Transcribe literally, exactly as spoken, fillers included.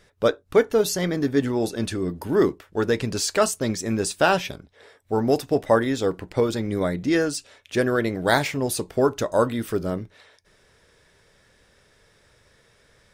But put those same individuals into a group where they can discuss things in this fashion, where multiple parties are proposing new ideas, generating rational support to argue for them.